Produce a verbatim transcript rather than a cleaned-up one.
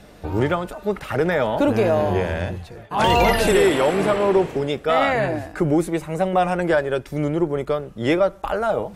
우리랑은 조금 다르네요. 그러게요. 예. 아니, 아, 확실히 네. 영상으로 보니까 네. 그 모습이 상상만 하는 게 아니라 두 눈으로 보니까 이해가 빨라요.